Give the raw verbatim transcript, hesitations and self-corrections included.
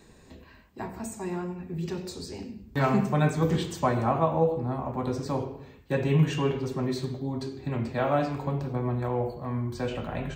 ja, fast zwei Jahren wiederzusehen. Ja, es waren jetzt wirklich zwei Jahre auch, ne? Aber das ist auch ja dem geschuldet, dass man nicht so gut hin und her reisen konnte, weil man ja auch ähm, sehr stark eingeschränkt